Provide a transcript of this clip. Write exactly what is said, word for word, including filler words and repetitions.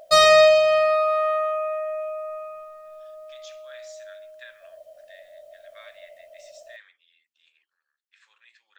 che ci può essere all'interno de, delle varie dei, dei sistemi di, di, di fornitura